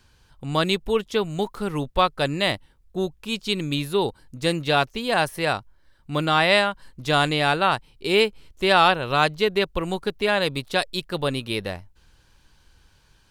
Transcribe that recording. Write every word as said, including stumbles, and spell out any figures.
मणिपुर च मुक्ख रूपा कन्नै कुकी-चिन-मिज़ो जनजातियें आसेआ मनाया जाने आह्‌ला एह् तेहार राज्य दे प्रमुख तेहारें बिच्चा इक बनी गेदा ऐ।